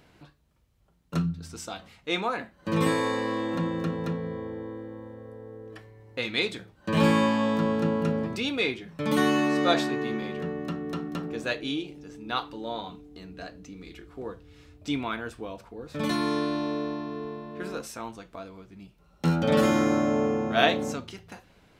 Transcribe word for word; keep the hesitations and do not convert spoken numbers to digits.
Just a sign. A minor. A major. D major. Especially D major. Because that E does not belong in that D major chord. D minor as well, of course. Here's what that sounds like, by the way, with an E. Right? So get that